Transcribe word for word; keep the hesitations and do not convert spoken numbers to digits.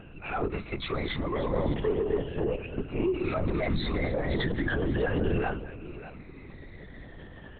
how the situation arose. Fundamentally, it is because